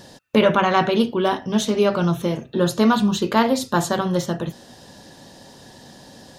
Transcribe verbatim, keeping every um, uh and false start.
pero para la película no se dio a conocer, los temas musicales pasaron desapercibidos.